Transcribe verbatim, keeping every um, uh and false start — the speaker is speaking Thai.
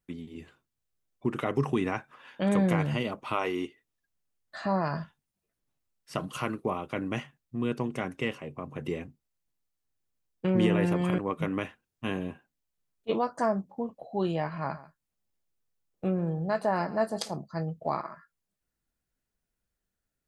มีพูดการพูดคุยนะอืกับการให้มอภัยค่ะสำคัญกว่ากันไหมเมื่อต้องการแก้ไขความขัดแย้งอืมีอะไรสำคัญกว่ามกันไหมอ่าคิดว่าการพูดคุยอะค่ะอืมน่าจะน่าจะสำคัญกว่า